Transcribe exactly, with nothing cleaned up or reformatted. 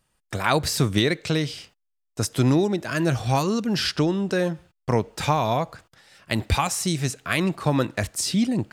Glaubst du wirklich, dass du nur mit einer halben Stunde pro Tag ein passives Einkommen erzielen